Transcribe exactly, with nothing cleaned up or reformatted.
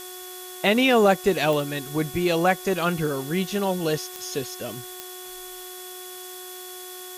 Any elected element would be elected under a regional list system.